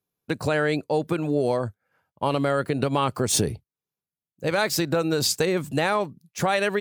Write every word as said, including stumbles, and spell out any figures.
declaring open war on American democracy. They've actually done this. They have now tried every